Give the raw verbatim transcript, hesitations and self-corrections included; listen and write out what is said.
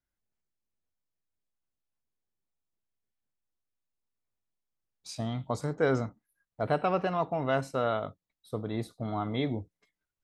Sim, com certeza. Eu até estava tendo uma conversa sobre isso com um amigo,